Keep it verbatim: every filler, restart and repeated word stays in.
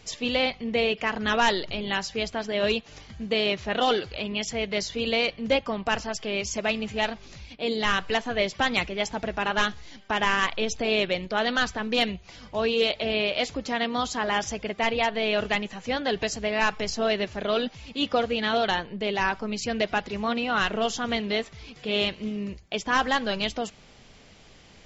Desfile de carnaval en las fiestas de hoy de Ferrol, en ese desfile de comparsas que se va a iniciar en la Plaza de España, que ya está preparada para este evento. Además, también hoy eh, escucharemos a la secretaria de organización del P S D G P S O E de Ferrol y coordinadora de la Comisión de Patrimonio, a Rosa Méndez, que mm, está hablando en estos